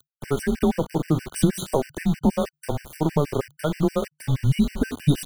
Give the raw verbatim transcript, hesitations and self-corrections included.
presenta una porta d'accés autònoma amb forma rectangular amb llinda i